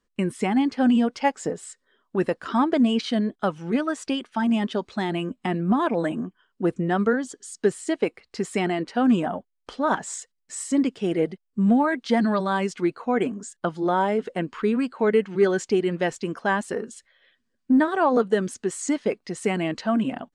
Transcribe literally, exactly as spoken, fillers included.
in San Antonio, Texas, with a combination of real estate financial planning and modeling with numbers specific to San Antonio, plus syndicated, more generalized recordings of live and pre-recorded real estate investing classes, not all of them specific to San Antonio,